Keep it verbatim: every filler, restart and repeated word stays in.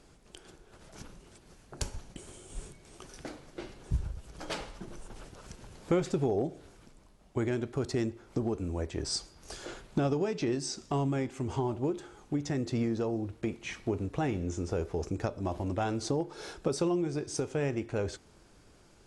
First of all, we're going to put in the wooden wedges. Now the wedges are made from hardwood. We tend to use old beech wooden planes and so forth and cut them up on the bandsaw, but so long as it's a fairly close